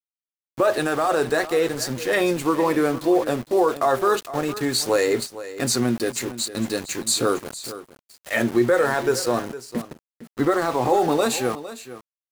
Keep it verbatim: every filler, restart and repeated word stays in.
But in about a decade and some change, we're going to import our first twenty-two slaves and some indentured, indentured servants. And we better have this on. We better have a whole militia